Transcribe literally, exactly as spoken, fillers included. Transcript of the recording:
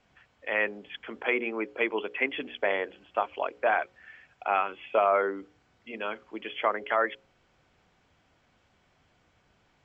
and competing with people's attention spans and stuff like that. Uh, so, you know, we just try to encourage